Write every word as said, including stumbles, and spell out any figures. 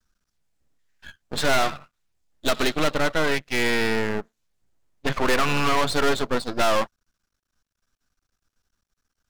O sea, la película trata de que descubrieron un nuevo suero de super soldado.